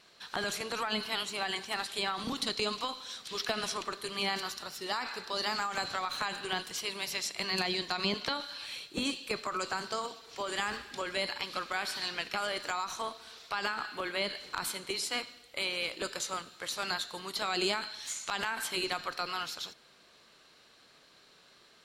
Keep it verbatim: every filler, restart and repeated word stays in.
a doscientos valencianos y valencianas que llevan mucho tiempo buscando su oportunidad en nuestra ciudad, que podrán ahora trabajar durante seis meses en el ayuntamiento y que, por lo tanto, podrán volver a incorporarse en el mercado de trabajo para volver a sentirse eh, lo que son personas con mucha valía para seguir aportando a nuestra sociedad.